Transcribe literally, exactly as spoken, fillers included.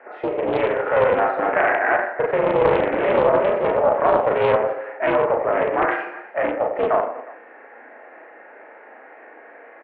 Ziekenhuis groeien naast elkaar uit, bevinden in Nederland niet in de overal wereld en ook op planeet Mars en op die